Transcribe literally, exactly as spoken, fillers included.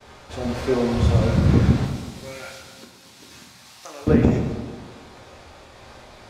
It's on film, so we're on a leash.